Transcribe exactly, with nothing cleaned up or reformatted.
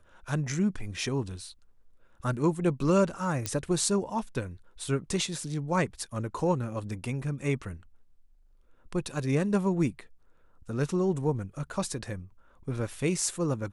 and drooping shoulders, and over the blurred eyes that were so often surreptitiously wiped on the corner of the gingham apron. But at the end of a week, the little old woman accosted him with a face full of a